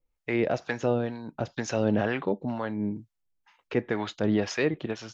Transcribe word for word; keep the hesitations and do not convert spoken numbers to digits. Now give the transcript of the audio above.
Eh, ¿has pensado en, has pensado en algo como en qué te gustaría hacer? ¿Quieres